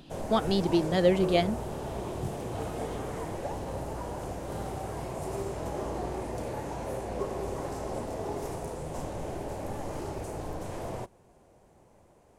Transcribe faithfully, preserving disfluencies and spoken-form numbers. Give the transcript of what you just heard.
Want me to be leathered again?